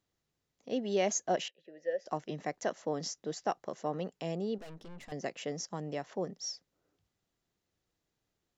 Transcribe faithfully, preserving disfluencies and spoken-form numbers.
A B S urged users of infected phones to stop performing any banking transactions on their phones.